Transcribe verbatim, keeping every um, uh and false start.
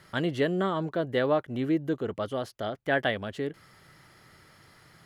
आनी जेन्ना आमकां देवाक निवेद्द करपाचो आसता त्या टायमाचेर